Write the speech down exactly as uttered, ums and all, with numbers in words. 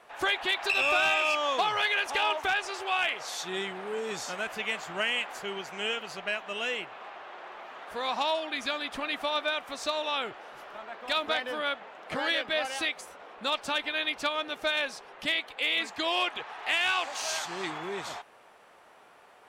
Free kick to the oh. Faz. I reckon it's going oh. Faz's way. Gee whiz. And that's against Rance, who was nervous about the lead. For a hold, he's only twenty-five out for Solo. Back going back Brandon. for a career Brandon, best right sixth. Not taking any time, the Faz. Kick is good. Ouch. Gee whiz.